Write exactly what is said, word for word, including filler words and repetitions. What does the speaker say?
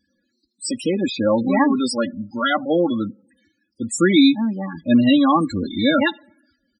cicada shells yeah. would just like grab hold of the, the tree oh, yeah. and hang on to it. Yeah. Yep.